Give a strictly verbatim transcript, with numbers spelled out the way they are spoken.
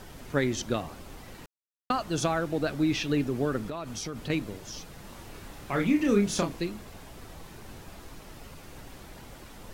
Praise God. It's not desirable that we should leave the Word of God and serve tables. Are you doing something